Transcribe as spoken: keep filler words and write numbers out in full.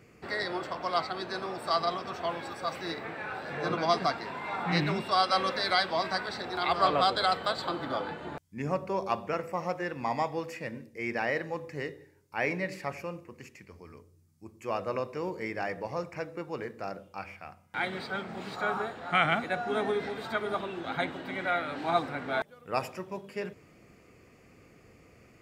এবং সকল আসামি যেন উচ্চ আদালত ও সর্বোচ্চ শাস্তি যেন বহাল থাকে, যেন উচ্চ আদালতে রায় বহাল থাকবে, সেদিন আবরার ফাহাদের আত্মার শান্তি পাবে। নিহত আবরার ফাহাদের মামা বলছেন, এই রায়ের মধ্যে আইনের শাসন প্রতিষ্ঠিত হলো, উচ্চ আদালতেও এই রায় বহাল থাকবে বলে তার আশা। আইনের শাসন প্রতিষ্ঠা হবে, এটা পুরোপুরি প্রতিষ্ঠা হবে যখন হাইকোর্ট থেকে এটা বহাল থাকবে। রাষ্ট্রপক্ষের